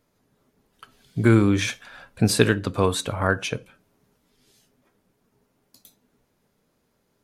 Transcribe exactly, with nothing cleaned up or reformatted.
Gouge considered the post a hardship.